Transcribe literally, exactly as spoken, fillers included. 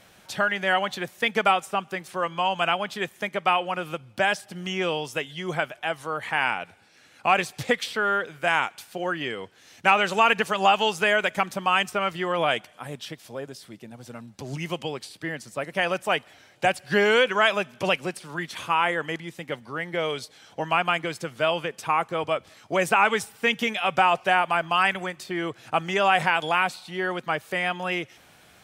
Turning there, I want you to think about something for a moment. I want you to think about one of the best meals that you have ever had. I just picture that for you. Now, there's a lot of different levels there that come to mind. Some of you are like, I had Chick-fil-A this week, and that was an unbelievable experience. It's like, okay, let's like, that's good, right? Like, but like, let's reach higher. Maybe you think of Gringos, or my mind goes to Velvet Taco. But as I was thinking about that, my mind went to a meal I had last year with my family.